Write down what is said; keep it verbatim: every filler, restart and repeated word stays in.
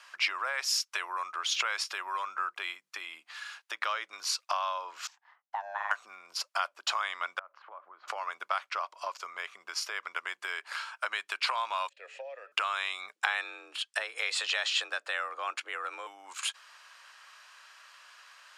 duress, they were under stress, they were under the the, the guidance of Martins at the time, and that's what was forming the backdrop of them making this statement amid the amid the trauma of their father dying and a, a suggestion that they were going to be removed